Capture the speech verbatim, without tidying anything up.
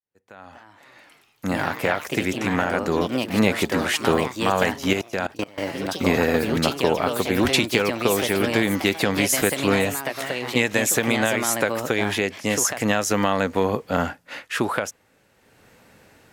nejaké aktivity má rado, niekedy už to malé dieťa je ako, akoby učiteľkou, že už tým deťom vysvetľuje. Jeden seminarista, ktorý už je dnes kňazom alebo šúcha